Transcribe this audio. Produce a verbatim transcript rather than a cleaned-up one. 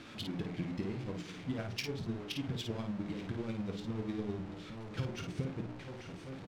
to death. Yeah, I chose the cheapest one. We get going. There's no real cultural fit. Cultural fit.